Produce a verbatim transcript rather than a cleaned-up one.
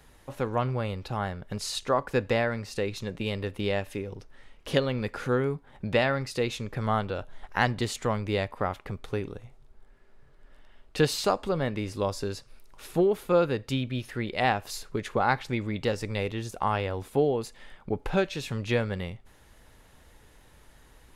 off the runway in time and struck the bearing station at the end of the airfield, killing the crew, bearing station commander, and destroying the aircraft completely. To supplement these losses, four further D B three Fs, which were actually redesignated as I L fours, were purchased from Germany.